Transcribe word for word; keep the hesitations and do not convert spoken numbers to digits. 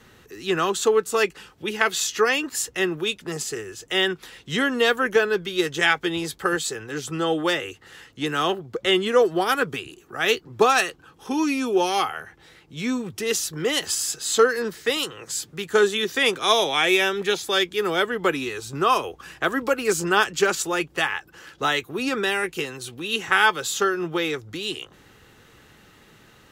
You know, so it's like we have strengths and weaknesses, and you're never going to be a Japanese person. There's no way, you know, and you don't want to be, right? But who you are, you dismiss certain things because you think, oh, I am just like, you know, everybody is. No, everybody is not just like that. Like, we Americans, we have a certain way of being.